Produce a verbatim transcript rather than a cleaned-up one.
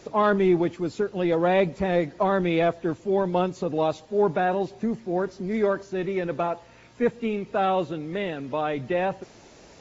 Army, which was certainly a ragtag army, after four months had lost four battles, two forts, New York City, and about fifteen thousand men by death.